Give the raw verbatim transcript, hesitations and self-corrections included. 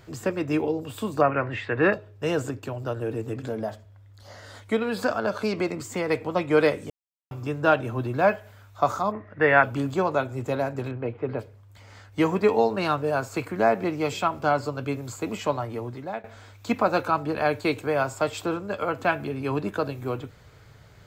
istemediği olumsuz davranışları ne yazık ki ondan öğrenebilirler. Günümüzde alakayı benimseyerek buna göre dindar Yahudiler haham veya bilgi olarak nitelendirilmektedir. Yahudi olmayan veya seküler bir yaşam tarzını benimsemiş olan Yahudiler, kipa takan bir erkek veya saçlarını örten bir Yahudi kadın gördük